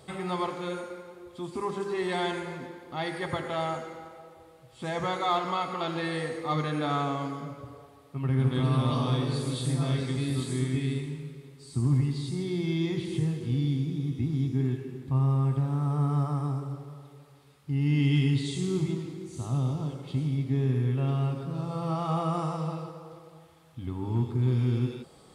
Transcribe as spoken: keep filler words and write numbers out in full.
ർക്ക് ശുശ്രൂഷ ചെയ്യാൻ അയക്കപ്പെട്ട സേവക ആത്മാക്കളല്ലേ അവരെല്ലാം. നമ്മുടെ സുവിശേഷ ഗീതികൾ പാടാം, യേശുവിൻ സാക്ഷികളാകാം ലോക